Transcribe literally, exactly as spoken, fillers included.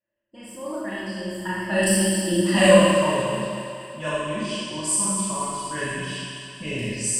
Its wall ranges are coated in pale coral, yellowish or sometimes reddish hairs.